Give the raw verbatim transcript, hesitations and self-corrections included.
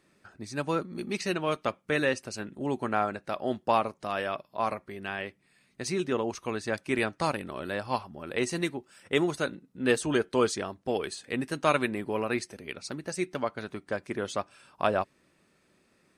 Niin siinä voi, miksei ne voi ottaa peleistä sen ulkonäön, että on partaa ja arpi näin, ja silti olla uskollisia kirjan tarinoille ja hahmoille. Ei se niinku, ei muista ne sulje toisiaan pois. Ei niiden tarvitse niinku olla ristiriidassa. Mitä sitten vaikka se tykkää kirjoissa ajaa